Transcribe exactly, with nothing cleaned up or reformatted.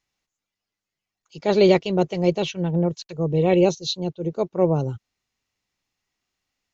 Ikasle jakin baten gaitasunak neurtzeko berariaz diseinaturiko proba da.